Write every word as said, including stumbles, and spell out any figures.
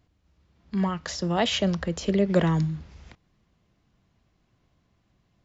макс ващенко телеграм